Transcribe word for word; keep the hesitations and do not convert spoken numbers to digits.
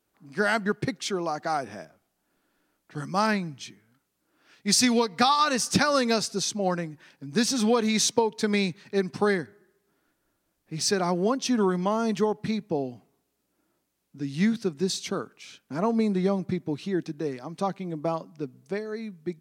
Grab your picture like I'd have to remind you. You see, what God is telling us this morning, and this is what He spoke to me in prayer. He said, I want you to remind your people, the youth of this church. I don't mean the young people here today. I'm talking about the very